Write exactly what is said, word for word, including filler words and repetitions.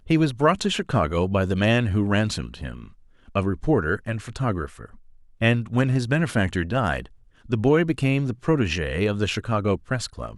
He was brought to Chicago by the man who ransomed him, a reporter and photographer. And when his benefactor died, the boy became the protege of the Chicago Press Club.